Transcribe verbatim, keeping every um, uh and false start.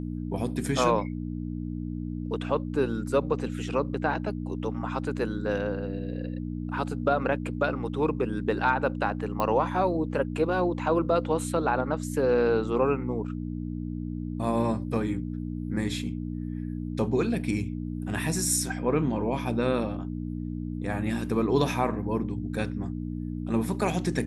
واحط فيشر. اه، وتحط تظبط الفشرات بتاعتك، وتقوم حاطط ال حاطط بقى مركب بقى الموتور بال... بالقاعدة بتاعت المروحة، وتركبها وتحاول بقى توصل على نفس زرار النور. اه طيب ماشي. طب بقول لك ايه، انا حاسس حوار المروحة ده يعني هتبقى الأوضة حر برضه وكاتمة. انا بفكر احط